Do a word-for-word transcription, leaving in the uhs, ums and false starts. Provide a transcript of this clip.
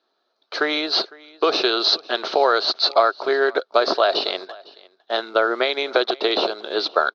Trees, bushes, and forests are cleared by slashing, and the remaining vegetation is burnt.